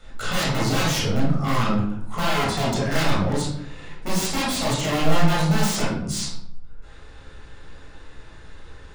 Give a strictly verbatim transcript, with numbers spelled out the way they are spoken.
composition on cruelty to animals, it steps us to remember this sentence.